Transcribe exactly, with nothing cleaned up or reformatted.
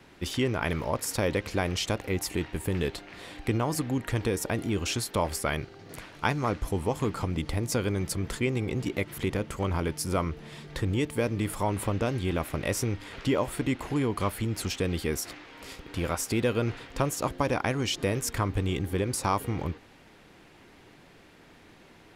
sich hier in einem Ortsteil der kleinen Stadt Ealsfleet befindet. Genauso gut könnte es ein irisches Dorf sein. Einmal pro Woche kommen die Tänzerinnen zum Training in die Eckfleeter Turnhalle zusammen. Trainiert werden die Frauen von Daniela von Essen, die auch für die Choreografien zuständig ist. Die Rastederin tanzt auch bei der Irish Dance Company in Wilhelmshaven und